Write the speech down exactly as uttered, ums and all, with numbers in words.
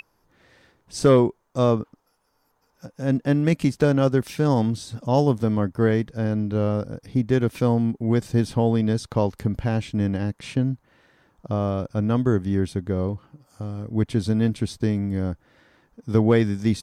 So, uh, and and Mickey's done other films. All of them are great. And uh, he did a film with His Holiness called Compassion in Action uh, a number of years ago, uh, which is an interesting, uh, the way that these